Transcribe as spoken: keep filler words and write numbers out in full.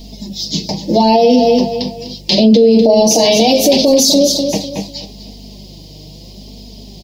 y into e power sin x equals to